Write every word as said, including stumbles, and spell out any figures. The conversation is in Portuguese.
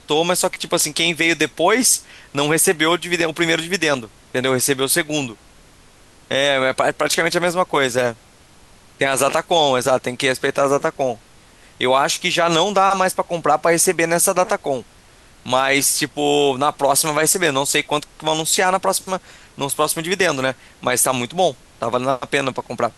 mas só que, tipo assim, quem veio depois não recebeu o dividendo, o primeiro dividendo, entendeu? Recebeu o segundo. É, é pra- praticamente a mesma coisa, é. Tem as Datacom, exato, tem que respeitar as Datacom. Eu acho que já não dá mais pra comprar pra receber nessa Datacom. Mas, tipo, na próxima vai receber. Não sei quanto que vão anunciar na próxima, nos próximos dividendos, né? Mas tá muito bom. Tá valendo a pena pra comprar.